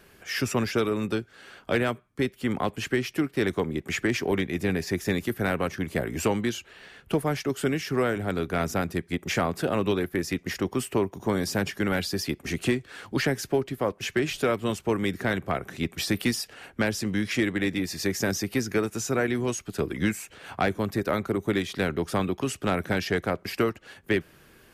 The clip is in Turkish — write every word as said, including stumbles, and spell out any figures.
Şu sonuçlar alındı. Allianz Petkim altmış beş, Türk Telekom yetmiş beş, Olin Edirne seksen iki, Fenerbahçe Ülker yüz on bir, Tofaş doksan üç, Royal Halı Gaziantep yetmiş altı, Anadolu Efes yetmiş dokuz, Torku Konya Selçuk Üniversitesi yetmiş iki, Uşak Sportif altmış beş, Trabzonspor Medikal Park yetmiş sekiz, Mersin Büyükşehir Belediyesi seksen sekiz, Galatasaray Live Hospital yüz, Aykontet Ankara Kolejciler doksan dokuz, Pınar Karşıyaka altmış dört ve